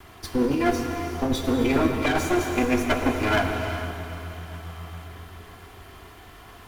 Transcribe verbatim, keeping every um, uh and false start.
judíos construyeron casas en esta propiedad.